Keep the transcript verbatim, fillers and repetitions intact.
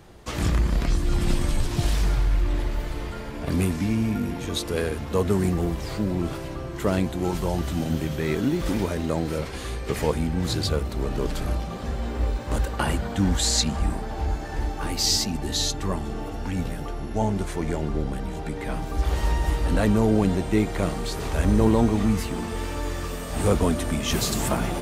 I may be just a doddering old fool, trying to hold on to mon bébé a little while longer before he loses her to a daughter. But I do see you. I see the strong, brilliant, wonderful young woman you've become. And I know when the day comes that I'm no longer with you, you are going to be just fine.